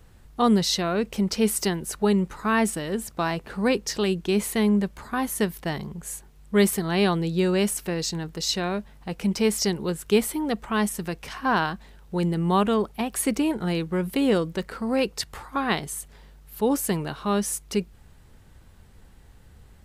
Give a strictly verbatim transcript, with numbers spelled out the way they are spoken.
On the show, contestants win prizes by correctly guessing the price of things. Recently, on the U S version of the show, a contestant was guessing the price of a car when the model accidentally revealed the correct price, forcing the host to